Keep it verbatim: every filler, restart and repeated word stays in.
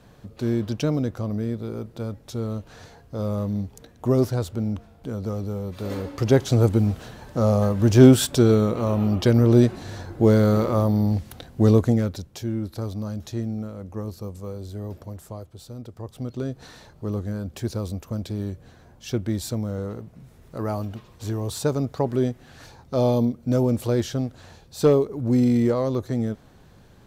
The, the German economy, the, that uh, um, growth has been, uh, the, the, the projections have been uh, reduced uh, um, generally, where um, we're looking at a two thousand nineteen uh, growth of uh, zero point five percent approximately. We're looking at two thousand twenty should be somewhere around zero point seven probably, um, no inflation. So we are looking at